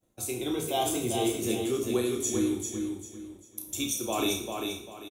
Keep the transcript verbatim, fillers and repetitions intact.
Fasting, intermittent fasting is a, is a good way to, to teach the body, body, body